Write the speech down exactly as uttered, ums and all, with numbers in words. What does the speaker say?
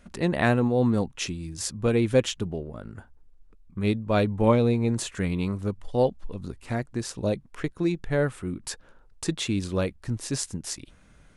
an animal milk cheese, but a vegetable one, made by boiling and straining the pulp of the cactus-like prickly pear fruit to cheese-like consistency.